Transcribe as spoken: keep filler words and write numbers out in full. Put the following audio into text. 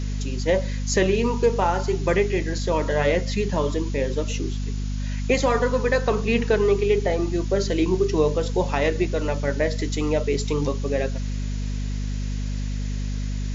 चीज़ है। सलीम के पास एक बड़े ट्रेडर से ऑर्डर आया है three thousand pairs of shoes के लिए। इस ऑर्डर को बेटा कंप्लीट करने के लिए टाइम के ऊपर सलीम को कुछ वर्कर्स को हायर भी करना पड़ रहा है, स्टिचिंग या पेस्टिंग वर्क वगैरह करना।